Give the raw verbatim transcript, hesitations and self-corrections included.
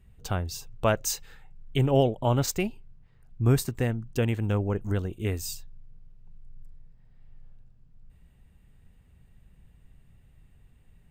times. But in all honesty, most of them don't even know what it really is.